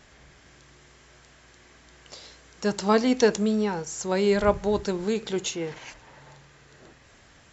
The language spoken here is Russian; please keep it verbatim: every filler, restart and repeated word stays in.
да отвали ты от меня своей работы выключи